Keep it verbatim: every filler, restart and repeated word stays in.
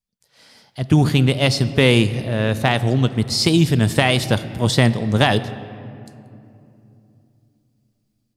En toen ging de S en P uh, vijfhonderd met zevenenvijftig procent onderuit.